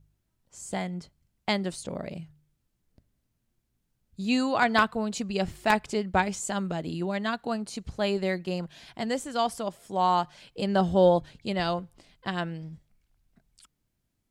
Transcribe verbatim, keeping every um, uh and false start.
Send. End of story. You are not going to be affected by somebody. You are not going to play their game. And this is also a flaw in the whole, you know, um,